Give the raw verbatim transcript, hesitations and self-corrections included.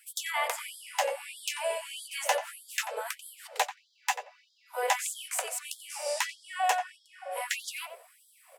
What I see exists with you. Every dream